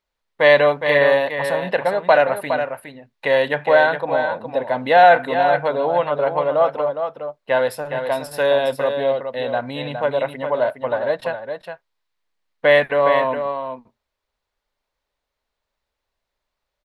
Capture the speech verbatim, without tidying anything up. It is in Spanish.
pero pero que, o sea, un que, o sea, intercambio un para intercambio para Rafinha, Rafinha, que ellos que puedan ellos puedan como como intercambiar, que una vez intercambiar, que juegue una vez uno, otra juegue vez juegue uno, el otra vez juegue el otro, otro, que a veces que a veces descanse el descanse el propio eh, propio eh, Lamine y juegue Lamine y Rafinha por juegue la, Rafinha por la por la, por la derecha, derecha, pero pero